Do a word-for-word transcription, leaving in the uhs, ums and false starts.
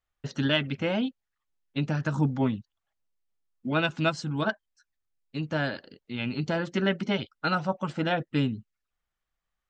عرفت اللاعب بتاعي انت هتاخد بوينت، وانا في نفس الوقت انت، يعني انت عرفت اللاعب بتاعي انا هفكر في لاعب تاني.